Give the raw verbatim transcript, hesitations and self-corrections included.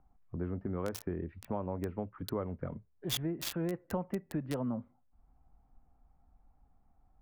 Alors, déjoncter mes rêves, c'est effectivement un engagement plutôt à long terme. Je vais, je vais tenter de te dire non.